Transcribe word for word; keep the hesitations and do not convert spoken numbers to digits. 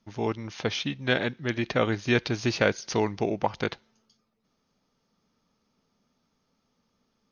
wurden verschiedene entmilitarisierte Sicherheitszonen beobachtet.